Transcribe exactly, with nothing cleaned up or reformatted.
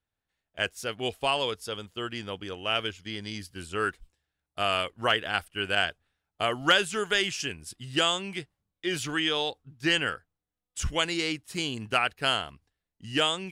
At seven, we'll follow at seven thirty, and there'll be a lavish Viennese dessert uh, right after that. Uh, reservations, Young Israel Dinner, twenty eighteen dot com. Young